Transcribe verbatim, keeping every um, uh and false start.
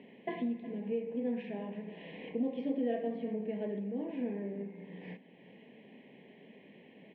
sa fille qui m'avait prise en charge. Et moi qui sortais de la pension Opéra de Limoges, euh,